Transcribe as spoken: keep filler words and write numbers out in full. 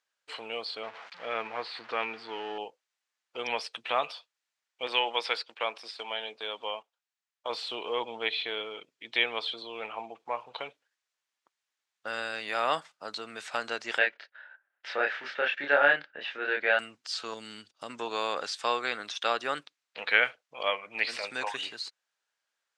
Von mir aus, ja. Ähm, hast du dann so irgendwas geplant? Also, was heißt geplant, das ist ja meine Idee, aber hast du irgendwelche Ideen, was wir so in Hamburg machen können? Äh, ja, also mir fallen da direkt zwei Fußballspiele ein. Ich würde gern zum Hamburger S V gehen ins Stadion, Okay, aber wenn nichts es an möglich Pauli. ist.